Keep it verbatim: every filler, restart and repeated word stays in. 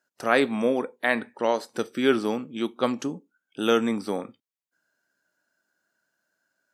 thrive more and cross the fear zone, you come to learning zone.